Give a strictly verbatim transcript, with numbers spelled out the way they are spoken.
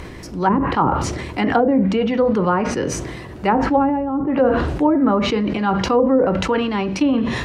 laptops, and other digital devices. That's why I authored a board motion in October of twenty nineteen